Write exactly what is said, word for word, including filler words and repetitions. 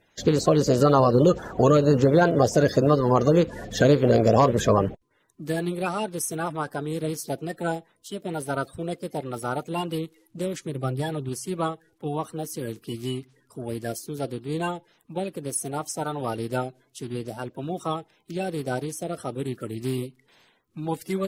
تشکیل سال سیزده نود و نه مراد جویان مستر خدمت به مردم شریف ننګرهار بشوند. د ننګرهار د استیناف محکمې رئیس لټنه کړه چې په نظارت خونه کې تر نظارت لاندې د یو شمېر بندیانو دوسیې به په وخت نه څېړل کېږي، خو وایي دا ستونزه د دوی نه بلکې د استیناف څارنوالۍ ده چې دوی د حل په موخه یا د ادارې سره خبرې کړې دي. مفتي